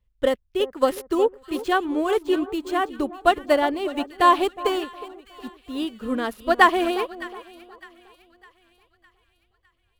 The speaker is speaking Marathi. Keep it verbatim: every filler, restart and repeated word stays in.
प्रत्येक वस्तू तिच्या मूळ किंमतीच्या दुप्पट दराने विकताहेत ते. किती घृणास्पद आहे हे.